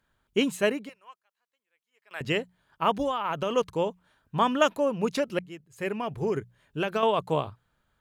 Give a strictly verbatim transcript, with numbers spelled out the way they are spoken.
ᱤᱧ ᱥᱟᱹᱨᱤᱜᱮ ᱱᱚᱣᱟ ᱠᱟᱛᱷᱟᱛᱮᱧ ᱨᱟᱹᱜᱤ ᱟᱠᱟᱱᱟ ᱡᱮ ᱟᱵᱚᱣᱟᱜ ᱟᱫᱟᱞᱚᱛ ᱠᱚ ᱢᱟᱢᱞᱟ ᱠᱚ ᱢᱩᱪᱟᱹᱫ ᱞᱟᱹᱜᱤᱫ ᱥᱮᱨᱢᱟ ᱵᱷᱩᱨ ᱞᱟᱜᱟᱣ ᱟᱠᱚᱣᱟ ᱾